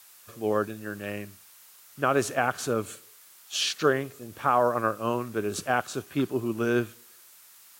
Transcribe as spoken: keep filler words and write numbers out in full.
Lord, in your name, not as acts of strength and power on our own, but as acts of people who live